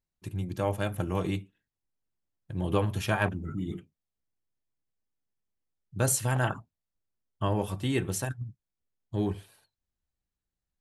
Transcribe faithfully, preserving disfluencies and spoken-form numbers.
التكنيك بتاعه، فاهم؟ فاللي هو ايه، الموضوع متشعب كتير. بس فاحنا، هو خطير بس احنا. قول.